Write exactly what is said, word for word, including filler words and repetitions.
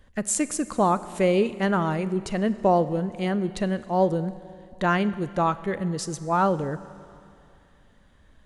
At six o'clock, Fay and I, Lieutenant Baldwin and Lieutenant Alden, dined with Doctor and Missus Wilder.